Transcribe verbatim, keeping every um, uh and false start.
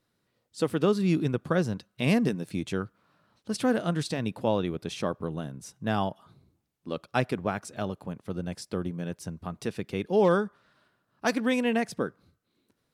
So for those of you in the present and in the future, let's try to understand equality with a sharper lens. Now, look, I could wax eloquent for the next thirty minutes and pontificate, or I could bring in an expert.